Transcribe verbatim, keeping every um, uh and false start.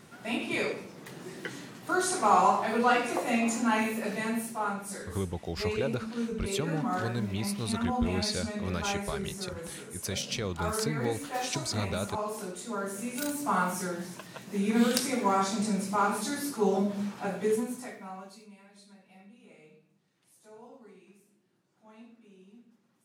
Глибоко у шухлядах, при цьому вони міцно закріпилися в нашій пам'яті. І це ще один символ, щоб згадати